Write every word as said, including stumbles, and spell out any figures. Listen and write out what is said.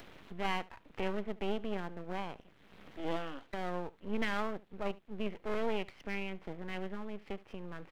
that there was a baby on the way. Yeah. So, you know, like these early experiences, and I was only fifteen months